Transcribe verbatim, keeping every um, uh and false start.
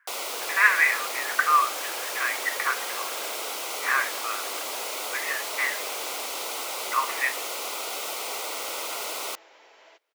Fairfield is close to the state capital, Harrisburg, which is N, not N.